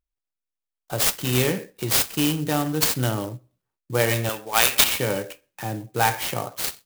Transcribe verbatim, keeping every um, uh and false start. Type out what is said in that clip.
A skier is skiing down the snow wearing a white shirt and black shorts.